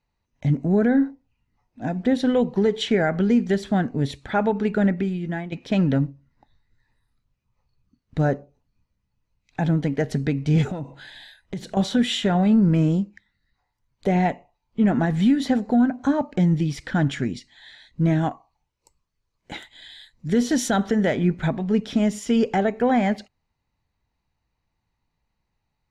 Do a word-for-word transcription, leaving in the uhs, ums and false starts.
in order. Uh, there's a little glitch here. I believe this one was probably going to be United Kingdom, but I don't think that's a big deal. It's also showing me that, you know, my views have gone up in these countries. Now, this is something that you probably can't see at a glance.